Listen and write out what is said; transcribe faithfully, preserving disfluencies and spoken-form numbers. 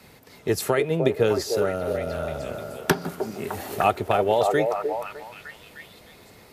It's frightening because uh, Occupy Wall Street